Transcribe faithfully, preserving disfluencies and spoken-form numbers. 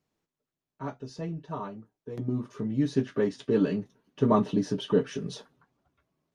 At the same time, they moved from usage-based billing to monthly subscriptions.